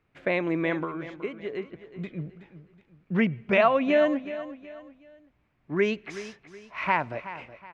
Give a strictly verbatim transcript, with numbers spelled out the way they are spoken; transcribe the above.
family members. It, it, rebellion wreaks havoc